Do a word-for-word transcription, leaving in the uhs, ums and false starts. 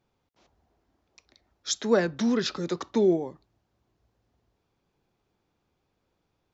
что я дурочка это кто